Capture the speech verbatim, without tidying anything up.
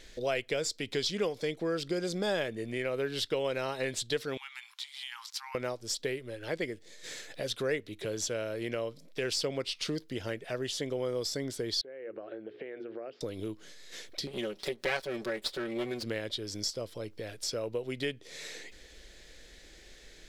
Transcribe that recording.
like us because you don't think we're as good as men. And, you know, they're just going out, and it's different women, you know, throwing out the statement. I think it, that's great because, uh, you know, there's so much truth behind every single one of those things they say about, and the fans of wrestling who, to, you know, take bathroom breaks during women's matches and stuff like that. So, but we did...